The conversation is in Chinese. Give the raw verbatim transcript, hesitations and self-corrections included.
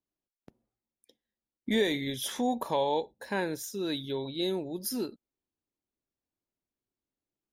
粤语粗口看似有音无字。